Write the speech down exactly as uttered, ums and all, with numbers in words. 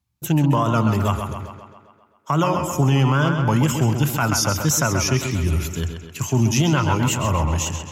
میتونیم با عالم نگاه کنیم. حالا خونه من با یه خورده فلسفه سر و شکل گرفته که خروجی نهاییش آرامشه.